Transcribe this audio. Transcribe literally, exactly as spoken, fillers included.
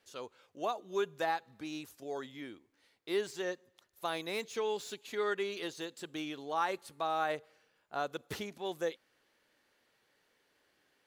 So what would that be for you? Is it financial security? Is it to be liked by uh, the people that